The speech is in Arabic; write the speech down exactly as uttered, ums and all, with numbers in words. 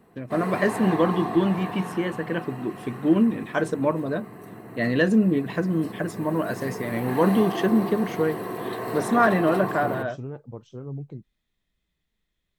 فانا بحس ان برضو الجون دي في سياسه كده في الجو- في الجون، الحارس المرمى ده يعني لازم يبقى حازم حارس المرمى الاساسي يعني، وبرضو الشيزني كبر شويه. بس ما علينا، اقول لك بس على برشلونه برشلونه ممكن